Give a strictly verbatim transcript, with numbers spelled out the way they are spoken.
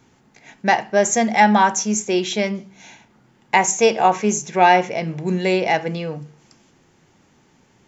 MacPherson M R T Station Estate Office Drive and Boon Lay Avenue